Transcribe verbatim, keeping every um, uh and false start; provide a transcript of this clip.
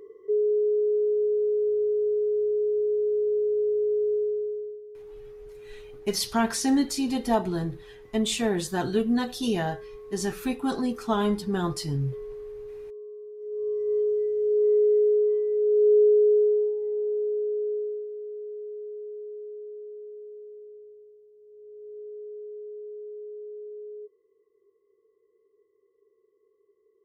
Its proximity to Dublin ensures that Lugnaquilla is a frequently climbed mountain.